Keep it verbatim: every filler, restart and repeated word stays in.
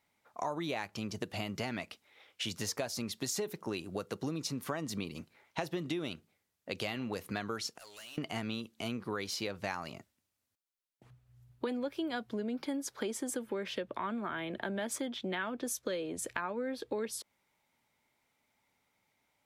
are reacting to the pandemic. She's discussing specifically what the Bloomington Friends meeting has been doing, again with members Elaine Emmy and Gracia Valiant. When looking up Bloomington's places of worship online, a message now displays hours or